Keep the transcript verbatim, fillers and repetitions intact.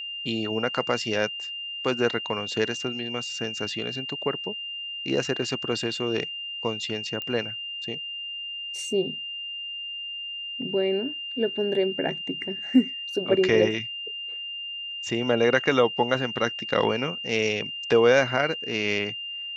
y una capacidad pues de reconocer estas mismas sensaciones en tu cuerpo y hacer ese proceso de conciencia plena, ¿sí? Sí, bueno, lo pondré en práctica. Súper Ok, interesante. sí, me alegra que lo pongas en práctica. Bueno, eh, te voy a dejar, eh,